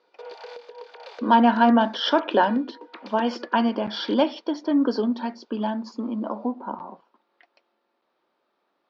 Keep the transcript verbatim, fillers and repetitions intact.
Meine Heimat Schottland weist eine der schlechtesten Gesundheitsbilanzen in Europa auf.